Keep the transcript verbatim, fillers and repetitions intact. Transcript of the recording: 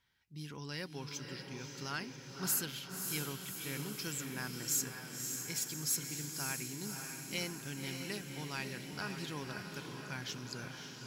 bir olaya borçludur diyor Klein. Mısır hiyerogliflerinin çözümlenmesi. Eski Mısır bilim tarihinin en önemli olaylarından biri olarak da bunu karşımıza